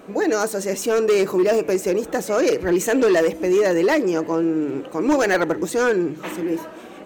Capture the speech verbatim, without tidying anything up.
Bueno, Asociación de Jubilados y Pensionistas hoy realizando la despedida del año con, con muy buena repercusión, José Luis.